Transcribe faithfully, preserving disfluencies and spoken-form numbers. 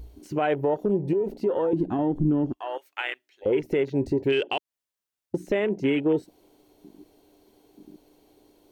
zwei Wochen dürft ihr euch auch noch auf einen PlayStation-Titel aus San Diego